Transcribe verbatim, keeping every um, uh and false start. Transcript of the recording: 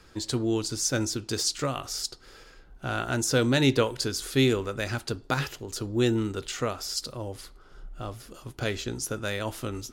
towards a sense of distrust. Uh, and so many doctors feel that they have to battle to win the trust of, of, of patients, that they often